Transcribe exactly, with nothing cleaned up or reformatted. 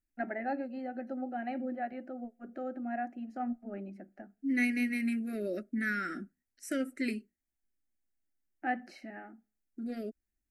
करना पड़ेगा, क्योंकि अगर तुम वो गाना ही भूल जा रही हो तो वो तो तुम्हारा थीम सॉन्ग हो ही नहीं सकता। नहीं नहीं नहीं नहीं, वो अपना सॉफ्टली। अच्छा। वो